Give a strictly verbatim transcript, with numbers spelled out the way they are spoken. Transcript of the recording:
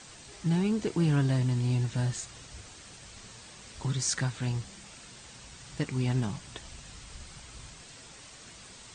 Knowing that we are alone in the universe, or discovering that we are not.